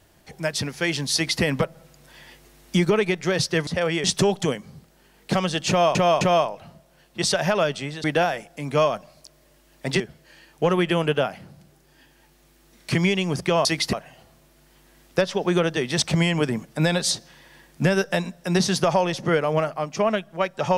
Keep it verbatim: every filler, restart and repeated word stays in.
And that's in Ephesians six ten. But you've got to get dressed every how he is. Talk to him. Come as a child. Child. child. You say, hello, Jesus, every day in God. And you, what are we doing today? Communing with God. sixteen. That's what we've got to do. Just commune with him. And then it's, and, and this is the Holy Spirit. I want to, I'm trying to wake the Holy